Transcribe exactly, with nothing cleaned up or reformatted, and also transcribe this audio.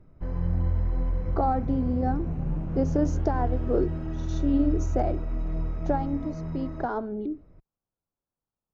Cordelia, this is terrible, she said, trying to speak calmly.